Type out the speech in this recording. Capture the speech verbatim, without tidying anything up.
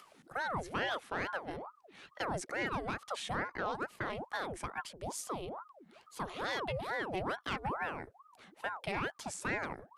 Granny was very fond of him, and was glad enough to show all the fine things that were to be seen. So hand in hand they went everywhere, from garret to cellar,